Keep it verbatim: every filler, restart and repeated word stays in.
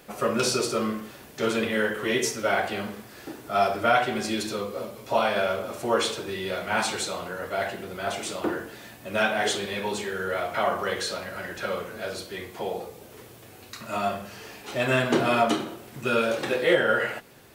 From this system, goes in here, creates the vacuum. Uh, the vacuum is used to apply a, a force to the uh, master cylinder, a vacuum to the master cylinder, and that actually enables your uh, power brakes on your, on your Toad as it's being pulled. Um, and then um, the, the air